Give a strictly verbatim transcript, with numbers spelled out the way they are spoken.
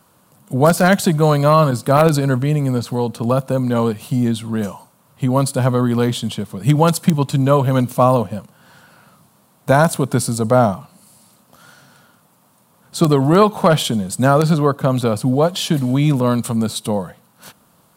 what's actually going on is God is intervening in this world to let them know that he is real. He wants to have a relationship with. He wants people to know him and follow him. That's what this is about. So the real question is, now this is where it comes to us, what should we learn from this story?